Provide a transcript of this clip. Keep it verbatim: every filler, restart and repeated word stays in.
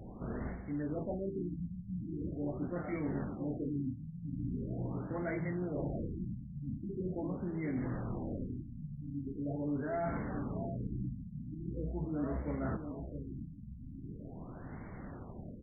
Inmediatamente de la situación, con la ingenuidad, el conocimiento, la voluntad ocurriendo con la